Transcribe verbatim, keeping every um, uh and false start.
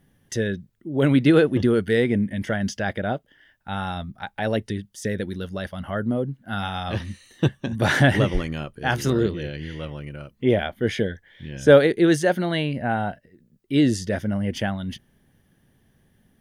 to when we do it, we do it big and, and try and stack it up. Um, I, I like to say that we live life on hard mode. Um, but leveling up. Absolutely. You're, yeah, you're leveling it up. Yeah, for sure. Yeah. So it, it was definitely, uh, is definitely a challenge.